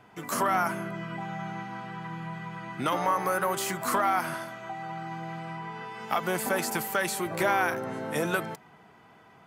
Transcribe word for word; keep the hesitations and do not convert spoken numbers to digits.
You cry. No, mama, don't you cry. I've been face to face with God and look.